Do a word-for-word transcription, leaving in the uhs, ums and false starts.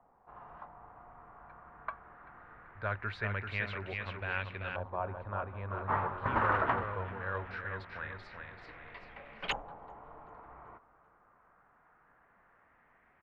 Doctors say my cancer will come back and that my body cannot handle any more chemo or bone marrow transplants.